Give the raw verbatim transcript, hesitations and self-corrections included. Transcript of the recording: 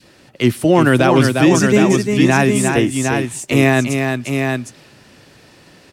a foreigner, a foreigner that was that visiting, that was visiting the United, United States, United States, and and and